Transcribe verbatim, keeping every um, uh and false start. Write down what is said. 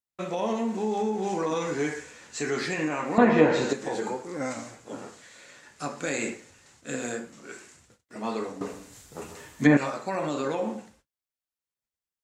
Bon boulanger, c'est le général Boulanger à cette époque. Après, euh, la Madelon. Mais con la Madelon,